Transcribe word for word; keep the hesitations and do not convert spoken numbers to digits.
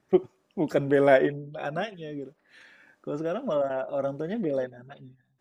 Bukan belain anaknya gitu. Kalau sekarang malah orang tuanya belain anaknya.